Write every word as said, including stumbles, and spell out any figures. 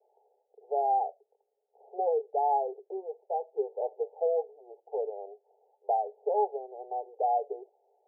that Floyd died irrespective of the hold he was put in by Chauvin, and that he died based